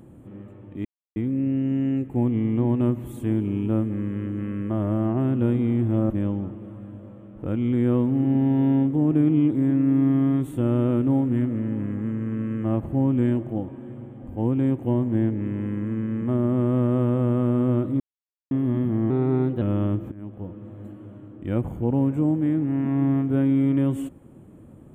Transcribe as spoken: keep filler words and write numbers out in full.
إن كل نفس لما عليها حفظ فلينظر الإنسان مما خلق خلق من ماء دافق يخرج من بين الصلب